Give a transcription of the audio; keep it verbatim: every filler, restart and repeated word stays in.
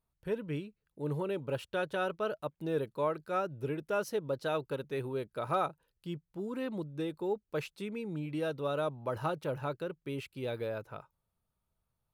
फिर भी, उन्होंने भ्रष्टाचार पर अपने रिकॉर्ड का दृढ़ता से बचाव करते हुए कहा कि पूरे मुद्दे को पश्चिमी मीडिया द्वारा बढ़ा चढ़ाकर पेश किया गया था।